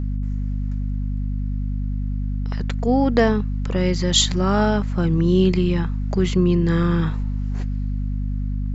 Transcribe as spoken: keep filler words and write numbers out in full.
Откуда произошла фамилия Кузьмина?